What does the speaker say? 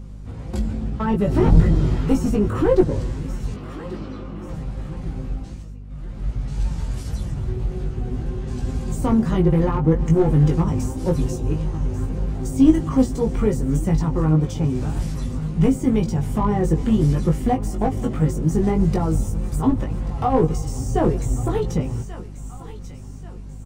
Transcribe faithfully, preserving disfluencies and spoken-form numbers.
Vivek, this is incredible. Some kind of elaborate dwarven device, obviously. See the crystal prism set up around the chamber? This emitter fires a beam that reflects off the prisms and then does something. Oh, this is so exciting!